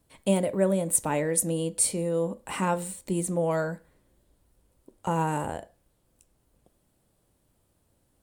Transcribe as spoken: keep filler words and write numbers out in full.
And it really inspires me to have these more uh,